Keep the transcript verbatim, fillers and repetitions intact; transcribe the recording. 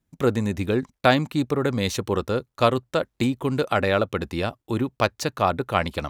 പ്രതിനിധികൾ ടൈംകീപ്പറുടെ മേശപ്പുറത്ത് കറുത്ത ടി കൊണ്ട് അടയാളപ്പെടുത്തിയ ഒരു പച്ച കാർഡ് കാണിക്കണം.